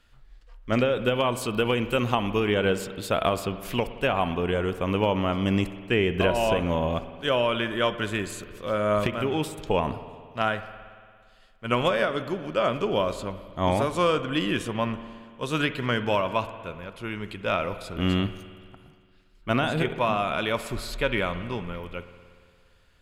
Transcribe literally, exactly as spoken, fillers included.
Men det, det var alltså det var inte en hamburgare, alltså flottiga hamburgare, utan det var med, med nyttig dressing ja, och ja, ja precis. Uh, Fick men... du ost på han? Nej. Men de var jävligt goda ändå alltså. Ja. Och sen så det blir ju så man och så dricker man ju bara vatten. Jag tror det är mycket där också liksom. Mm. Men jag skippa, eller jag fuskade ju ändå med att